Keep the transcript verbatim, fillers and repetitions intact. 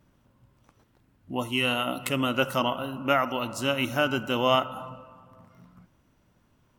وهي كما ذكر بعض أجزاء هذا الدواء